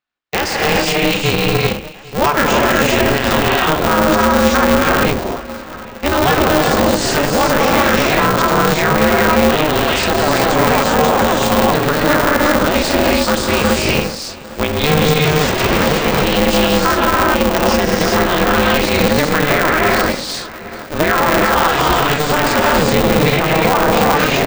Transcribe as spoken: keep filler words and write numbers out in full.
S A C E, water shortage in the levels of water shortage when you use different areas. There are times when